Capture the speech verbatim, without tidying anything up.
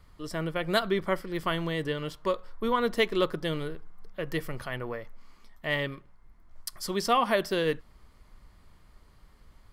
the sound effect, and that'll be a perfectly fine way of doing it, but we want to take a look at doing it a different kind of way. Um, so we saw how to